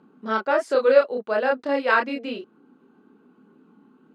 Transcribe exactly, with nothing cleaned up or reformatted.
म्हाका सगळ्यो उपलब्ध यादी दी